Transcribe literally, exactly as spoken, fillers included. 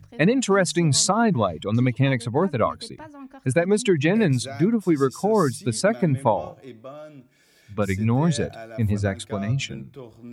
An interesting sidelight on the mechanics of orthodoxy is that Mister Jennens dutifully records the second fall, but ignores it in his explanation.